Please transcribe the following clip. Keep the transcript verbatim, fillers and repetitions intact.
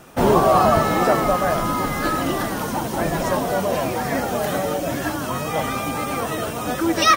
下不到卖了，哎，下不到卖了。